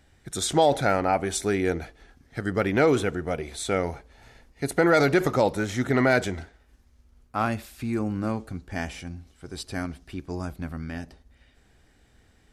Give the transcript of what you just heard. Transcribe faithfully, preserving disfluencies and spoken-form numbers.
It's a small town, obviously, and everybody knows everybody, so it's been rather difficult, as you can imagine. I feel no compassion for this town of people I've never met.